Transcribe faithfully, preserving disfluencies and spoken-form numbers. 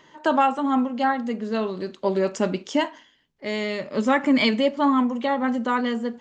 Hatta bazen hamburger de güzel oluyor, oluyor tabii ki. Ee, özellikle hani evde yapılan hamburger bence daha lezzetli